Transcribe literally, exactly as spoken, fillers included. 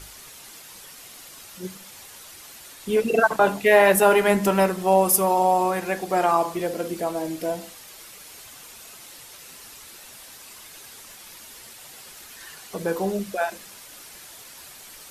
Gli verrà qualche esaurimento nervoso irrecuperabile praticamente. Vabbè, comunque.